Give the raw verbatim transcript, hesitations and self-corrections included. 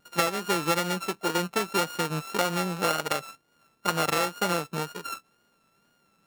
flores ligeramente suculentas y esencialmente glabras, amarelas en los meses.